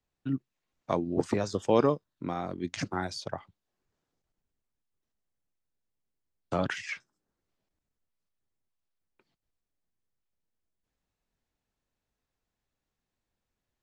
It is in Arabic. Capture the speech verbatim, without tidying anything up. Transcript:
او فيها زفارة ما بيجيش معايا الصراحة. طرش.